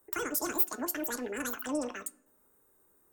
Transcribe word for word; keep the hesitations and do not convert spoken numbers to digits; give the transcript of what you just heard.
Treiber und Schwerer ist, werden Hochspannungsleitungen normalerweise aus Aluminium gebaut.